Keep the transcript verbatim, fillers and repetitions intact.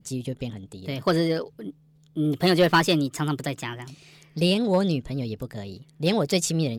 几率就变很低了。对，或者是你朋友就会发现你常常不在家这样。连我女朋友也不可以，连我最亲密的人